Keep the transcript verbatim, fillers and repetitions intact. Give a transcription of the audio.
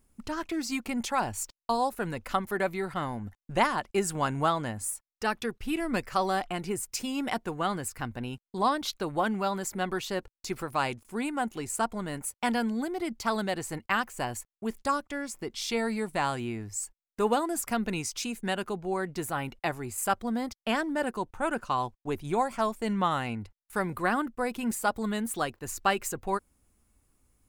Doctors you can trust, all from the comfort of your home. That is One Wellness. Doctor Peter McCullough and his team at The Wellness Company launched the One Wellness membership to provide free monthly supplements and unlimited telemedicine access with doctors that share your values. The Wellness Company's Chief Medical Board designed every supplement and medical protocol with your health in mind. From groundbreaking supplements like the Spike Support